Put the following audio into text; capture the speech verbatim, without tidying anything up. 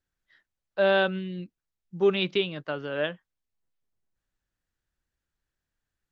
um, bonitinho, estás a ver?